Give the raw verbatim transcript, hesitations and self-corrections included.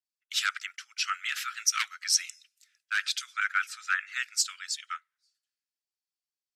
Ich habe dem Tod schon mehrfach ins Auge gesehen. Leitet doch Holger zu seinen Heldenstorys über.